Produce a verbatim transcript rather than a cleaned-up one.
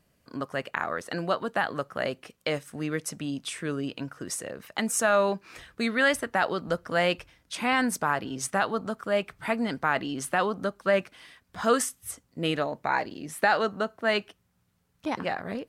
look like ours? And what would that look like if we were to be truly inclusive? And so we realized that that would look like trans bodies, that would look like pregnant bodies, that would look like postnatal bodies, that would look like, yeah, yeah right?